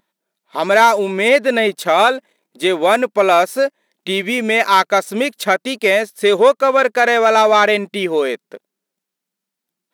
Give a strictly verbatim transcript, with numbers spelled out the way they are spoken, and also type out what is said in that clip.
हमरा उम्मेद नहि छल जे वन प्लस टीवीमे आकस्मिक क्षतिकेँ सेहो कवर करैवला वारंटी होयत।